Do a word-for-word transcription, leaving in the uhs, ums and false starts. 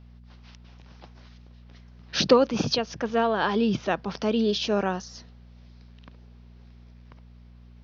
Что ты сейчас сказала, Алиса, повтори еще раз.